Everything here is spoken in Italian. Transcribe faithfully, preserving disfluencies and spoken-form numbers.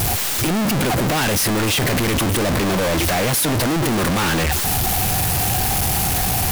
E non ti preoccupare se non riesci a capire tutto la prima volta, è assolutamente normale.